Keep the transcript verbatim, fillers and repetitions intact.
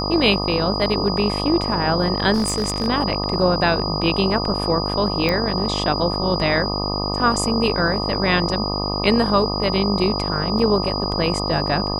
You may feel that it would be futile and unsystematic to go about digging up a forkful here and a shovelful there, tossing the earth at random, in the hope that in due time you will get the place dug up.